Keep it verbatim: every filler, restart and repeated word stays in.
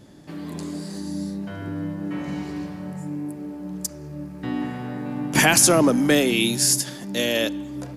Pastor, I'm amazed at